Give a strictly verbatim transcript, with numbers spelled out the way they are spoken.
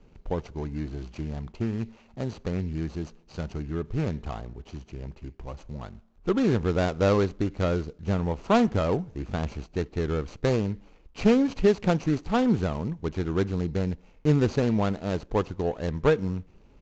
Portugal uses G M T, and Spain uses Central European Time, which is G M T plus one. The reason for that, though, is because General Franco, the fascist dictator of Spain, changed his country's time zone, which had originally been in the same one as Portugal and Britain,